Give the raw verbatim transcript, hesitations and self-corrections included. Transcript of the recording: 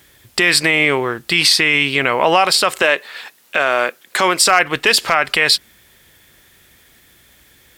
Disney or D C, you know, a lot of stuff that uh, coincide with this podcast.